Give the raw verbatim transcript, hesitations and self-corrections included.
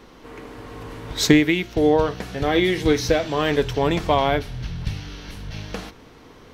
C V four, and I usually set mine to twenty-five.